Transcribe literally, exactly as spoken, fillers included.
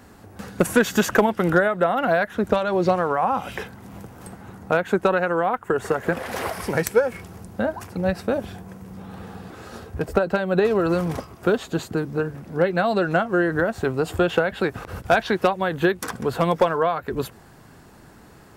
The fish just come up and grabbed on. I actually thought I was on a rock. I actually thought I had a rock for a second. It's a nice fish. Yeah, it's a nice fish. It's that time of day where them fish just, they're, they're, right now they're not very aggressive. This fish, I actually, I actually thought my jig was hung up on a rock. It was